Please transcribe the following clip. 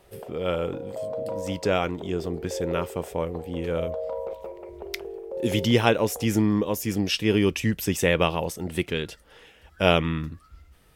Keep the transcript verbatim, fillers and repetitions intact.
äh, sieht da an ihr so ein bisschen nachverfolgen, wie, äh, wie die halt aus diesem, aus diesem Stereotyp sich selber raus entwickelt. Ähm,